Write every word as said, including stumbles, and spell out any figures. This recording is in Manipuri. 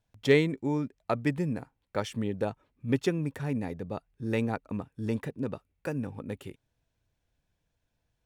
ꯖꯩꯟ ꯎꯜ ꯑꯕꯤꯗꯤꯟꯅ ꯀꯁꯃꯤꯔꯗ ꯃꯤꯆꯪ ꯃꯤꯈꯥꯏ ꯅꯥꯏꯗꯕ ꯂꯩꯉꯥꯛ ꯑꯃ ꯂꯤꯡꯈꯠꯅꯕ ꯀꯟꯅ ꯍꯣꯠꯅꯈꯤ꯫